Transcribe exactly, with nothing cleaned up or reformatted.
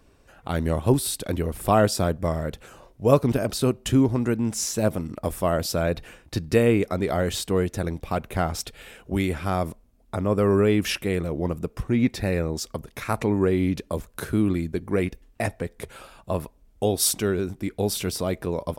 I'm your host and your Fireside Bard. Welcome to episode two hundred seven of Fireside. Today on the Irish Storytelling Podcast, we have another Raibh-Scéala, one of the pre-tales of the cattle raid of Cooley, the great epic of Ulster, the Ulster cycle of